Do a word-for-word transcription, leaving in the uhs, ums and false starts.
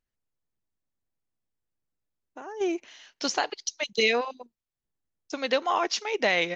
Tá aí. Tu sabe que tu me deu, tu me deu uma ótima ideia.